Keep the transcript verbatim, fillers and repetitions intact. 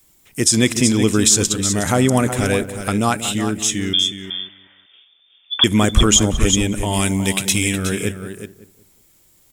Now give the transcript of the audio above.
It's a nicotine, it's a delivery, nicotine system. delivery system. No matter how you want to cut it, I'm not here to give my personal opinion on nicotine or it.